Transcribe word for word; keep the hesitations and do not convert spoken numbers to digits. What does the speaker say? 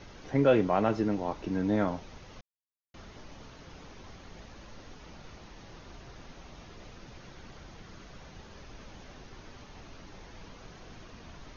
생각이 많아지는 것 같기는 해요.